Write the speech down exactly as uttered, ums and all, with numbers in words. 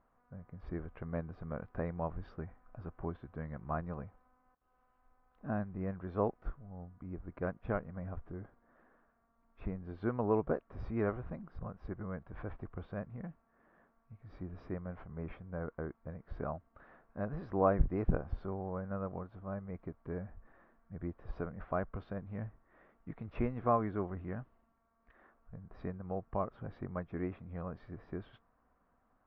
and it can save a tremendous amount of time, obviously, as opposed to doing it manually. And the end result will be of the Gantt chart. You might have to change the zoom a little bit to see everything. So let's say we went to fifty percent here. You can see the same information now out in Excel. Now this is live data, so in other words, if I make it uh, maybe to seventy-five percent here, you can change values over here. And say in the mold part, so I say my duration here, let's say this is